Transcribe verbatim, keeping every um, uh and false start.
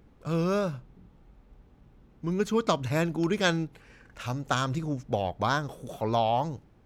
เออมึงก็ช่วยตอบแทนกูด้วยกันทำตามที่กูบอกบ้างกูขอร้อง